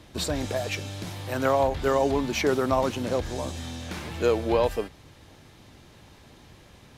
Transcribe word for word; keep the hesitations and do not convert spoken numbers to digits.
the same passion, and they're all they're all willing to share their knowledge and to help to learn. The wealth of